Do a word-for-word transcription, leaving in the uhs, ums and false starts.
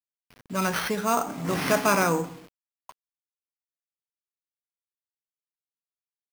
dans la Serra do Caparaó.